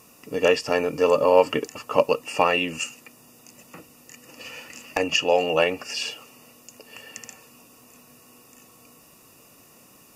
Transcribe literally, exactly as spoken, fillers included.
the guy's tying it, they're like, oh, I've got, I've cut like five inch long lengths.